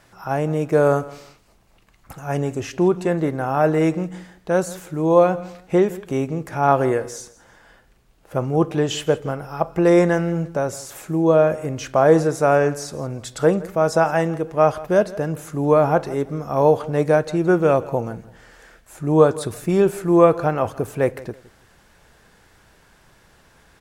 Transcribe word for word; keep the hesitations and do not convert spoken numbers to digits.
Einige, einige Studien, die nahelegen, dass Fluor hilft gegen Karies. Vermutlich wird man ablehnen, dass Fluor in Speisesalz und Trinkwasser eingebracht wird, denn Fluor hat eben auch negative Wirkungen. Fluor, zu viel Fluor kann auch gefleckte